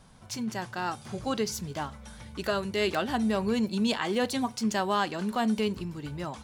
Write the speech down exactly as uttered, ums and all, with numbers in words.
확진자가 보고됐습니다. 이 가운데 열한 명은 이미 알려진 확진자와 연관된 인물이며